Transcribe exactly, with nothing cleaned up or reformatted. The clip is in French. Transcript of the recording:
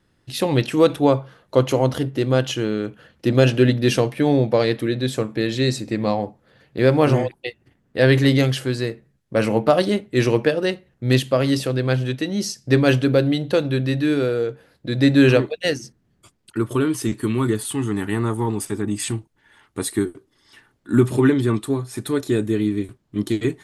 Fiction, mais tu vois, toi, quand tu rentrais de tes matchs, euh, tes matchs de Ligue des Champions, on pariait tous les deux sur le P S G et c'était marrant. Et ben moi, je Oui. rentrais. Et avec les gains que je faisais, bah, je repariais et je reperdais. Mais je pariais sur des matchs de tennis, des matchs de badminton, de D deux, euh, de D deux Oui. japonaise. Le problème, c'est que moi, Gaston, je n'ai rien à voir dans cette addiction. Parce que le problème vient de toi. C'est toi qui as dérivé. Ok?